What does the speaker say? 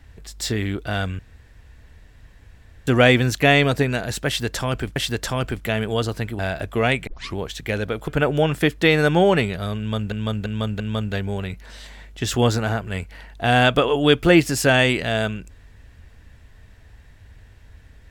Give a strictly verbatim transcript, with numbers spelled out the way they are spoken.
to um, the Ravens game. I think that especially the type of especially the type of game it was, I think it was a great game to watch together. But coming at one fifteen in the morning on Monday, Monday, Monday, Monday morning, just wasn't happening. Uh, but we're pleased to say um,